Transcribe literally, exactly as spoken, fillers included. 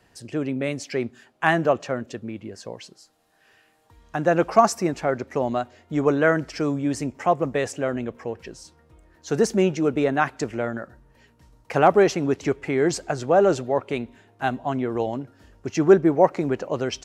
including mainstream and alternative media sources. And then across the entire diploma, you will learn through using problem-based learning approaches. So this means you will be an active learner, collaborating with your peers as well as working um, on your own, but you will be working with others